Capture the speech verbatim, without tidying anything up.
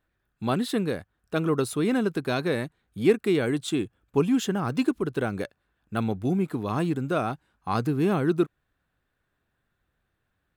மனுஷங்க தங்களோட சுயநலத்துக்காக இயற்கைய அழிச்சு பொல்யூஷன அதிகப்படுத்துறாங்க. நம்ம பூமிக்கு வாய் இருந்தா அதுவே அழுதுரும்.